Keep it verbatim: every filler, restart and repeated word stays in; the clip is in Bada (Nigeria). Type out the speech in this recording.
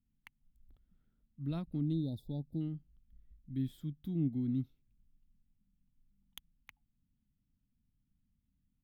Blakuni yaswaku besutungguni.